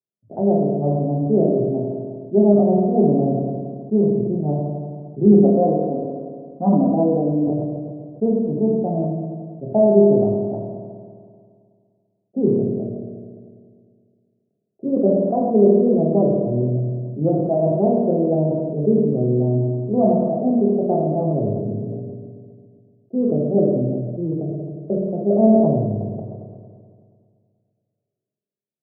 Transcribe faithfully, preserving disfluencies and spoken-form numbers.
Ajatusvaltainen työryhmä, johon olen kuuluneet Kirsi Pyhä, Liisa Pelkko, Sanna Päiväliisa, Kirsti Sukkanen ja Päivi Pyhästä. Kiitos. Kiitos kaikille kirjan käyttäjille, jotka ovat väitteillään ja videoillaan luomassa entistä parempaa Helsinkiä. Kiitos Helsinki siitä, että se on olemassa.